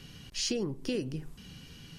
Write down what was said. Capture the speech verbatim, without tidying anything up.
Kinkig.